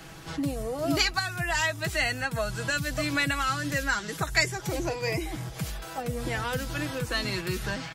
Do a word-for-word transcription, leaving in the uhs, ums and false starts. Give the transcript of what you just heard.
नि हो नेपालबाट आएपछि हेर्न भाउजू तपाईँ दुई महिनामा आउन्जेलमा हामीले सकाइसक्छौँ सबै यहाँ अरू पनि खुर्सानीहरू रहेछ